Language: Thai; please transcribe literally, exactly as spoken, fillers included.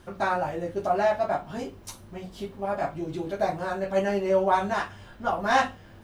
น้ำตาไหลเลยคือตอนแรกก็แบบเฮ้ยไม่คิดว่าแบบอยู่ๆจะแต่งงานในภายในเร็ววันน่ะนึกออกไหม